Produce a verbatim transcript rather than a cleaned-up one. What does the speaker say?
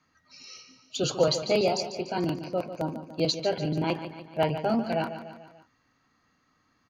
Sus coestrellas Tiffany Thornton y Sterling Knight realizaron características